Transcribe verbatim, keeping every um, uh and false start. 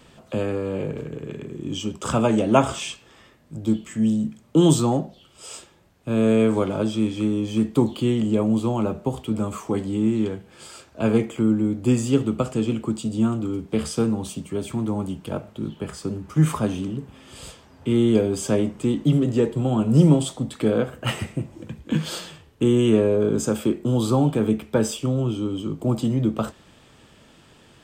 Euh, je travaille à l'Arche depuis onze ans. Euh, voilà, j'ai, j'ai, j'ai toqué il y a onze ans à la porte d'un foyer euh, avec le, le désir de partager le quotidien de personnes en situation de handicap, de personnes plus fragiles. Et euh, ça a été immédiatement un immense coup de cœur. Et euh, ça fait onze ans qu'avec passion, je, je continue de partager.